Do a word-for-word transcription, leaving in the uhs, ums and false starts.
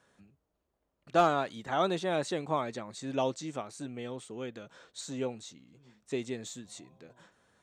嗯当然、啊，以台湾的现在的现况来讲，其实劳基法是没有所谓的试用期这件事情的。